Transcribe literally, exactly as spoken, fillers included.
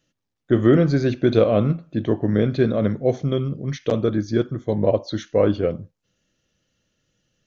Gewöhnen Sie sich bitte an, die Dokumente in einem offenen und standardisierten Format zu speichern.